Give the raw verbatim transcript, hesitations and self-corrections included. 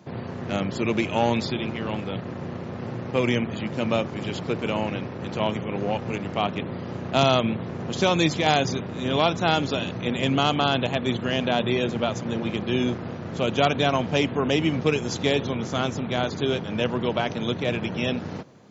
Um, so it'll be on sitting here on the podium as you come up. You just clip it on and it's all you're going to walk, put it in your pocket. Um, I was telling these guys that, you know, a lot of times uh, in, in my mind I have these grand ideas about something we can do. So I jot it down on paper, maybe even put it in the schedule and assign some guys to it and never go back and look at it again.